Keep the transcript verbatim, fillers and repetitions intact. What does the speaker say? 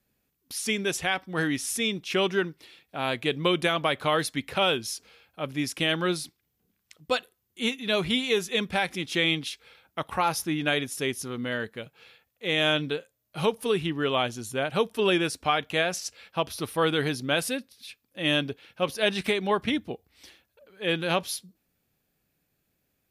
seen this happen where he's seen children uh, get mowed down by cars because of these cameras. But, you know, he is impacting change across the United States of America. And hopefully he realizes that. Hopefully this podcast helps to further his message and helps educate more people and helps